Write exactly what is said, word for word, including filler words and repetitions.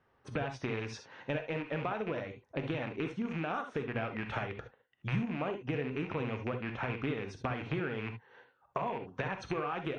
best is, and, and, and by the way, again, if you've not figured out your type, you might get an inkling of what your type is by hearing, oh, that's where I get